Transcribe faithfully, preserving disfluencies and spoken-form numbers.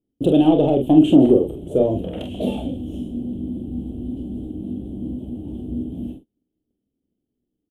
of an aldehyde functional group. So